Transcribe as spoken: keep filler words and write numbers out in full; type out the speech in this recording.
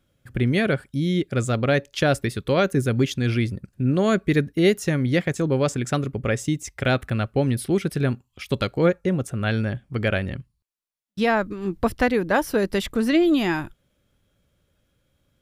примерах и разобрать частые ситуации из обычной жизни. Но перед этим я хотел бы вас, Александр, попросить кратко напомнить слушателям, что такое эмоциональное выгорание. Я повторю, да, свою точку зрения.